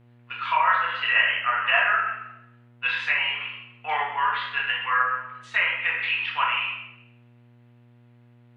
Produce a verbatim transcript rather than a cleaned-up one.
The cars of today are better, the same, or worse than they were, say, fifteen, twenty